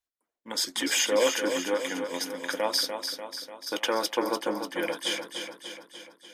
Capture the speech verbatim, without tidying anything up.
Nasyciwszy oczy widokiem własnych kras, zaczęła z powrotem zbierać się.